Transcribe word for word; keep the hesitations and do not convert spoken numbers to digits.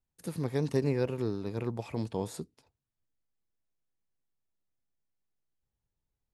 انت في مكان تاني غير ال... غير البحر المتوسط؟